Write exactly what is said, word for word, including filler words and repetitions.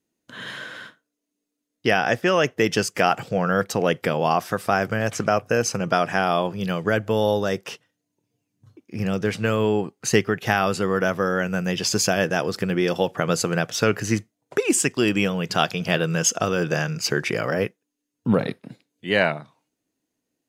Yeah, I feel like they just got Horner to like go off for five minutes about this and about how, you know, Red Bull, like, you know, there's no sacred cows or whatever. And then they just decided that was going to be a whole premise of an episode because he's basically the only talking head in this other than Sergio, right? Right. Yeah.